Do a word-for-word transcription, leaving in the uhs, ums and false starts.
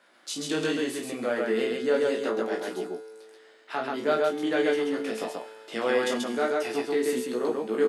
진저저 예수님과에 대해 이야기했다고 밝히고 한미가 긴밀하게 협력해서 대화의 전개가 계속될 수 있도록 노력